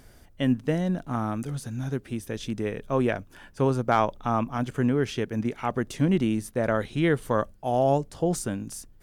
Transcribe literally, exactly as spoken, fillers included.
And then um, there was another piece that she did. Oh, yeah. So it was about um, entrepreneurship and the opportunities that are here for all Tulsans